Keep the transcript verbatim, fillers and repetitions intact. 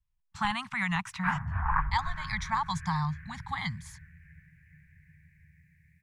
Planning for your next trip? Elevate your travel style with Quince.